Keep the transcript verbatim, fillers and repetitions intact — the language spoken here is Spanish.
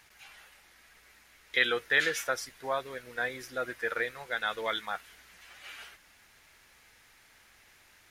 El hotel está situado en una isla de terreno ganado al mar.